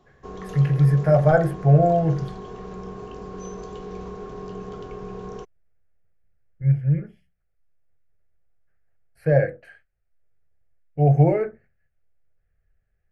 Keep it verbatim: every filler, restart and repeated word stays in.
Você tem que visitar vários pontos. Uhum, certo. Horror